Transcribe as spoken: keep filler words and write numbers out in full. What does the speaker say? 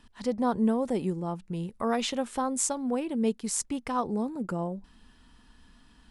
I did not know that you loved me, or I should have found some way to make you speak out long ago.